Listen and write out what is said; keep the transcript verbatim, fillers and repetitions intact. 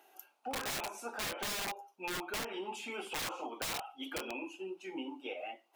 布良斯克州姆格林区所属的一个农村居民点。